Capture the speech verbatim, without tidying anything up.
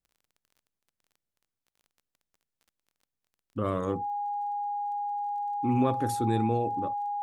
Ben, moi, personnellement, ben,